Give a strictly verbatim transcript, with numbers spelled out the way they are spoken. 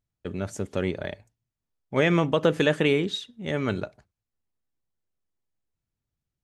بنفس الطريقة يعني. ويا اما البطل في الاخر يعيش يا اما لا.